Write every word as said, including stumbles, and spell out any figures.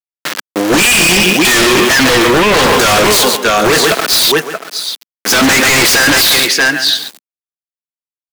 We do, and the world does, does with us. With us. Does that make any sense? Make sense?